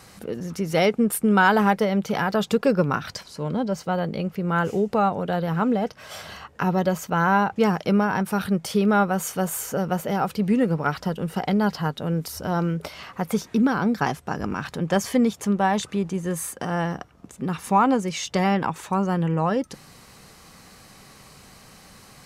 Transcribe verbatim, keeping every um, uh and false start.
die seltensten Male hat er im Theater Stücke gemacht. So, ne? Das war dann irgendwie mal Oper oder der Hamlet. Aber das war ja immer einfach ein Thema, was, was, was er auf die Bühne gebracht hat und verändert hat und ähm, hat sich immer angreifbar gemacht. Und das finde ich zum Beispiel, dieses äh, nach vorne sich stellen, auch vor seine Leute.